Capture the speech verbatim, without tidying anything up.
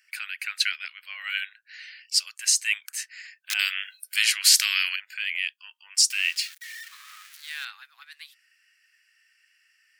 kind of counteract that with our own sort of distinct um, visual style in putting it on, on stage. Yeah, I've, I've been thinking